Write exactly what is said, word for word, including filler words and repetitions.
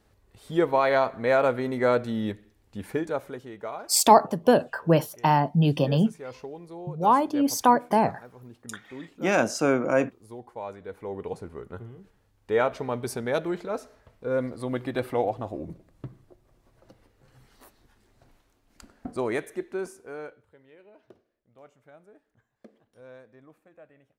Hier war ja mehr oder weniger die, die Filterfläche egal. Start the book with uh, New Guinea. Why do you start there? Yeah, so I... So quasi der Flow gedrosselt wird. Ne? Mhm. Der hat schon mal ein bisschen mehr Durchlass, ähm, somit geht der Flow auch nach oben. So, jetzt gibt es äh, Premiere im deutschen Fernsehen. Äh, den Luftfilter, den ich